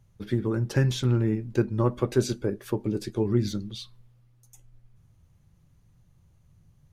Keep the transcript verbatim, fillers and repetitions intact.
people intentionally did not participate for political reasons.